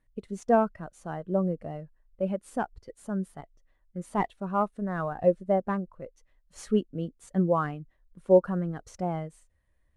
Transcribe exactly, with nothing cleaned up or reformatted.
It was dark outside long ago. They had supped at sunset and sat for half an hour over their banquet of sweetmeats and wine before coming upstairs.